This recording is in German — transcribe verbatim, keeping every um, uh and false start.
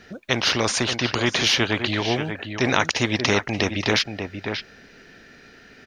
entschloss sich die britische Regierung, den Aktivitäten der Widerstände